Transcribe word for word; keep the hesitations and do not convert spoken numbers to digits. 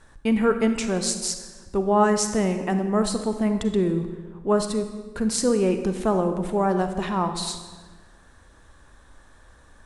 In her interests, the wise thing and the merciful thing to do was to conciliate the fellow before I left the house.